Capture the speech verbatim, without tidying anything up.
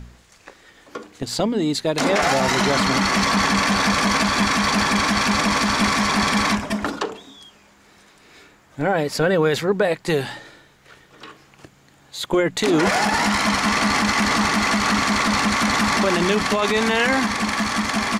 Because some of these got a head valve adjustment. Alright, so anyways, we're back to square two. Putting a new plug in there.